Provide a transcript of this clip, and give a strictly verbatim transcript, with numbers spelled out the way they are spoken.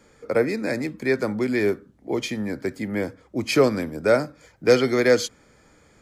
Раввины, они при этом были очень такими учеными, да. Даже говорят,